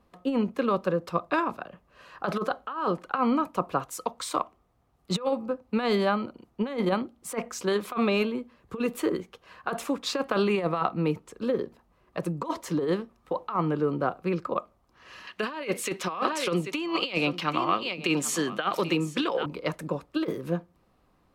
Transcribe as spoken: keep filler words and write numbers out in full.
Inte låta det ta över. Att låta allt annat ta plats också. Jobb, nöjen, nöjen, sexliv, familj, politik. Att fortsätta leva mitt liv. Ett gott liv på annorlunda villkor. Det här är ett citat är ett från citat din egen kanal, din, egen din kanal, sida och din blogg Ett gott liv.